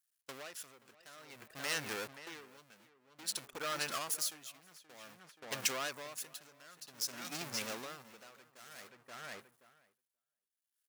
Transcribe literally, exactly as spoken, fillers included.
the wife of a battalion commander, a clear woman, used to put on an officer's uniform and drive off into the mountains in the evening alone without a guide.